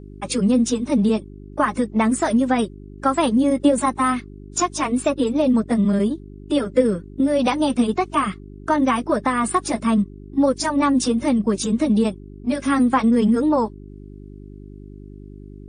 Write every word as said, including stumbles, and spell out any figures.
Chủ nhân Chiến Thần Điện, quả thực đáng sợ như vậy, có vẻ như Tiêu gia ta chắc chắn sẽ tiến lên một tầng mới. Tiểu tử, ngươi đã nghe thấy tất cả, con gái của ta sắp trở thành một trong năm chiến thần của Chiến Thần Điện, được hàng vạn người ngưỡng mộ.